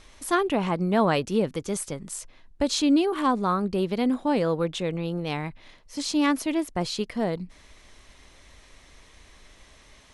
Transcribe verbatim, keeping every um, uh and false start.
Sandra had no idea of the distance, but she knew how long David and Hoyle were journeying there, so she answered as best she could.